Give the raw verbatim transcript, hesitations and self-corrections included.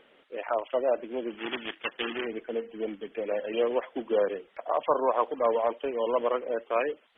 xaafadaha degmada Buurburta qeybaheeda kala duwan bedela ayaa wax ku gaaray afar ruux ku dhaawacantay oo laba rag ay tahay